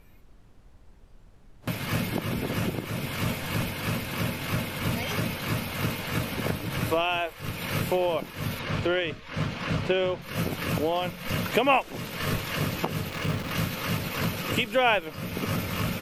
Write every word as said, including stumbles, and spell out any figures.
Five, four, three, two, one. Come on. Keep driving.